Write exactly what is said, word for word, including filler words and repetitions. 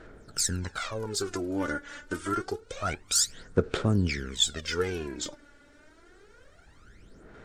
And the columns of the water, the vertical pipes, the plungers, the drains.